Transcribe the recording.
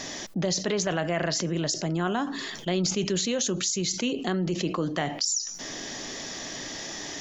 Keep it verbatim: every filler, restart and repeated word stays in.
Després de la Guerra Civil Espanyola, la institució subsistí amb dificultats.